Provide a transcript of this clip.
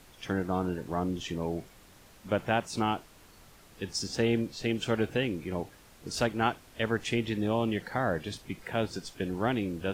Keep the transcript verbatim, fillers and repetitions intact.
turn it on and it runs, you know. But that's not, it's the same same sort of thing, you know. It's like not ever changing the oil in your car. Just because it's been running